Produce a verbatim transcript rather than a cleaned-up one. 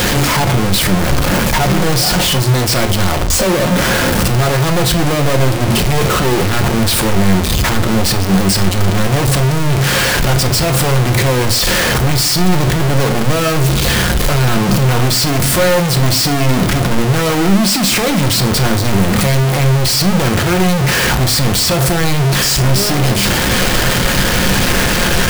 happiness from it. Happiness is an inside job. So look, no matter how much we love others, we can't create happiness for them. Happiness is an inside job. And I know for me, that's a tough one because we see the people that we love, um, you know, we see friends, we see people we know, we see strangers sometimes even, and, and we see them hurting, we see them suffering, we see